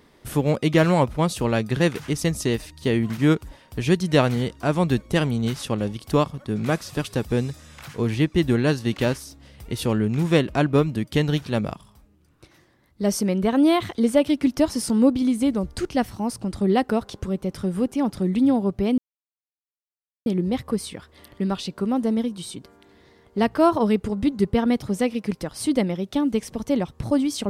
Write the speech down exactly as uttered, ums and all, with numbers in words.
Nous ferons également un point sur la grève S N C F qui a eu lieu jeudi dernier avant de terminer sur la victoire de Max Verstappen au G P de Las Vegas et sur le nouvel album de Kendrick Lamar. La semaine dernière, les agriculteurs se sont mobilisés dans toute la France contre l'accord qui pourrait être voté entre l'Union européenne et le Mercosur, le marché commun d'Amérique du Sud. L'accord aurait pour but de permettre aux agriculteurs sud-américains d'exporter leurs produits sur